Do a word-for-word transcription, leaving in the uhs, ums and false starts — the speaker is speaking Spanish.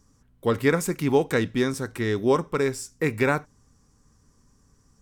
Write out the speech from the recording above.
Cualquiera se equivoca y piensa que WordPress es gratis.